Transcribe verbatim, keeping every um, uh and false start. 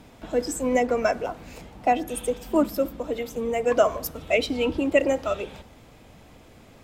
pochodzi z innego mebla. Każdy z tych twórców pochodził z innego domu, spotkali się dzięki internetowi.